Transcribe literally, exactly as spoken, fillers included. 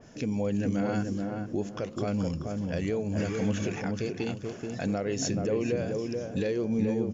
كما وإنما وفق القانون. اليوم هناك مشكل حقيقي أن رئيس الدولة لا يؤمن